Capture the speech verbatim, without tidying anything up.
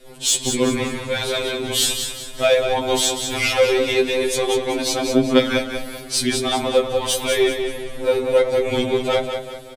Wspólnym vezanjem taj odnos države i jedinica lokalne samouprave. Svi znamo da postoji, dakle, mnogo takvih